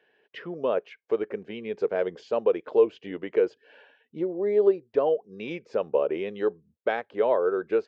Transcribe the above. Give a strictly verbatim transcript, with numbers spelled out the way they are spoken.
too much for the convenience of having somebody close to you, because you really don't need somebody in your backyard or just